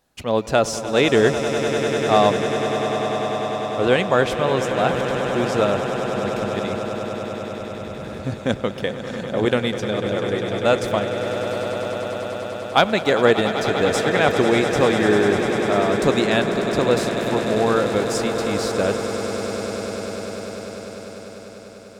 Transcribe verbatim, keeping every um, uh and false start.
Marshmallow tests later. Um, are there any marshmallows left? Who's uh, on the committee? Okay, uh, we don't need to know that right now. That's fine. I'm going to get right into this. You're going to have to wait until you're uh, until the end to listen for more about C T stud.